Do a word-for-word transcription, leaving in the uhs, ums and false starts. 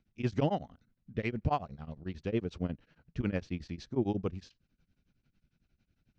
is gone. David Pollack. Now, Reese Davis went to an S E C school, but he's